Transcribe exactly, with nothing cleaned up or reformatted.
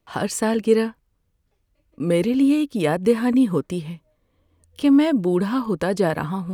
ہر سالگرہ میرے لیے ایک یاد دہانی ہوتی ہے کہ میں بوڑھا ہوتا جا رہا ہوں۔